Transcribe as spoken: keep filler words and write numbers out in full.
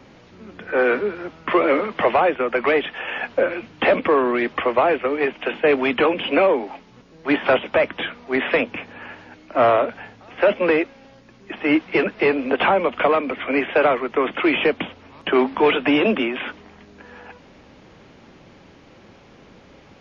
uh, pro- proviso, the great uh, temporary proviso, is to say we don't know, we suspect, we think. Uh, certainly, you see, in, in the time of Columbus, when he set out with those three ships to go to the Indies,